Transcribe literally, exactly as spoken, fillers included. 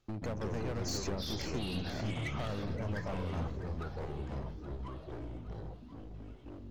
Gafodd ei arestio i llun yn parhau yn y ddalfa.